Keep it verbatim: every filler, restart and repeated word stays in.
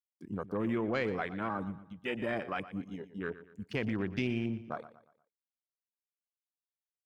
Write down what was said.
you know, throw you away. Like, nah, you, you did that. Like, you, you're, you're, you can't be redeemed. Like,